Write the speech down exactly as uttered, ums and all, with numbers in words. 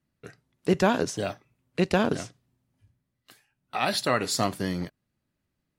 It does. Yeah. It does. Yeah. I started something